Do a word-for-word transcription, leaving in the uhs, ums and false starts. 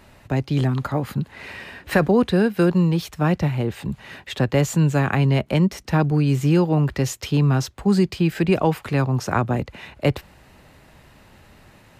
bei Dealern kaufen. Verbote würden nicht weiterhelfen. Stattdessen sei eine Enttabuisierung des Themas positiv für die Aufklärungsarbeit, etwa